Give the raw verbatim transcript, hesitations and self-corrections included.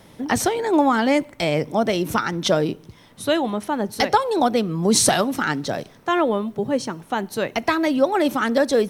啊，所以咧我話咧誒，我哋犯罪。所以我們犯了罪。當然我哋唔會想犯罪，當然我們不會想犯罪。但係如果我哋犯咗罪